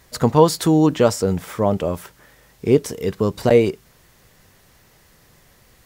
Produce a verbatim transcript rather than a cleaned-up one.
This compose tool just in front of it, it will play